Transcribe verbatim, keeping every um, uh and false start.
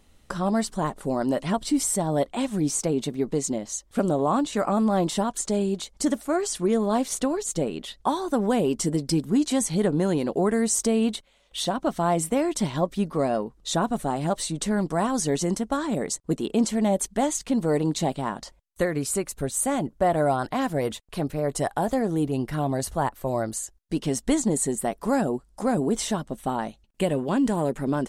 commerce platform that helps you sell at every stage of your business. From the launch your online shop stage to the first real-life store stage, all the way to the did we just hit a million orders stage, Shopify is there to help you grow. Shopify helps you turn browsers into buyers with the internet's best converting checkout. thirty-six percent better on average compared to other leading commerce platforms. Because businesses that grow, grow with Shopify. Get a one dollar per month